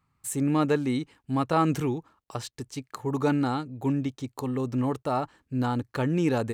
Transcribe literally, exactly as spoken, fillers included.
ಸಿನ್ಮಾದಲ್ಲಿ ಮತಾಂಧ್ರು ಅಷ್ಟ್ ಚಿಕ್ಕ್ ಹುಡ್ಗನ್ನ ಗುಂಡಿಕ್ಕಿ ಕೊಲ್ಲೋದ್ ನೋಡ್ತಾ ನಾನ್ ಕಣ್ಣೀರಾದೆ.